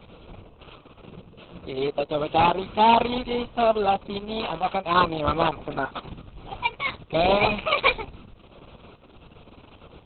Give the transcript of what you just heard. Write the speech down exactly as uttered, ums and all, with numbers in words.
Kita coba cari-cari di sebelah sini. Ada kan? Ah nih, Mama kena. Oke. Okay.